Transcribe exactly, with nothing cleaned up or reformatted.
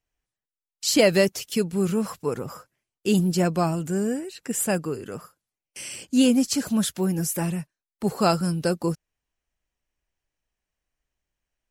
Şevet ki buruk buruk, ince baldır, kısa kuyruk. Yeni çıkmış boynuzları, buxağında qot.